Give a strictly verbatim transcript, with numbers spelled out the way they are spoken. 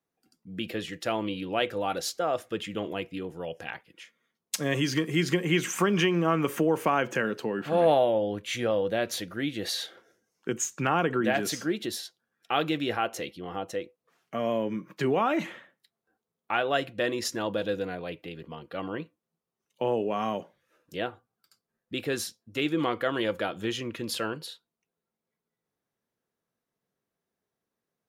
because you're telling me you like a lot of stuff, but you don't like the overall package. And he's he's he's fringing on the four or five territory for Oh, me. Joe, that's egregious. It's not egregious. That's egregious. I'll give you a hot take. You want a hot take? Um, do I? I like Benny Snell better than I like David Montgomery. Oh, wow. Yeah. Because David Montgomery, I've got vision concerns.